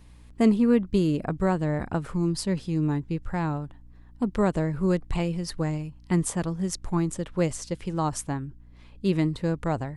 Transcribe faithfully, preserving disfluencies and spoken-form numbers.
Then he would be a brother of whom Sir Hugh might be proud, a brother who would pay his way and settle his points at whist if he lost them, even to a brother